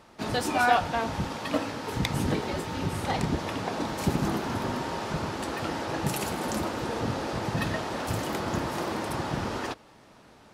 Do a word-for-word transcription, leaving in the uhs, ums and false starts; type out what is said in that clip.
So start now.